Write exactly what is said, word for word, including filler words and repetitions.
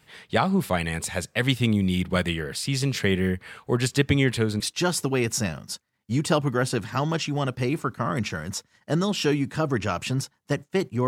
Yahoo Finance has everything you need, whether you're a seasoned trader or just dipping your toes in. It's just the way it sounds. You tell Progressive how much you want to pay for car insurance, and they'll show you coverage options that fit your